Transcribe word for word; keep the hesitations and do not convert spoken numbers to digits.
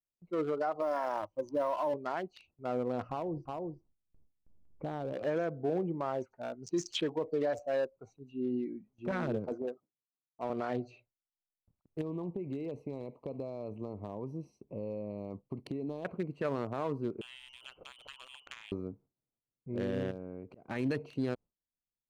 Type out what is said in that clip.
que eu jogava, fazia all night na Lan House, House. Cara, era bom demais, cara. Não sei se chegou a pegar essa época assim de, de cara, fazer all night. Eu não peguei assim a época das Lan Houses, é, porque na época que tinha Lan House, eu... hum. é, ainda tinha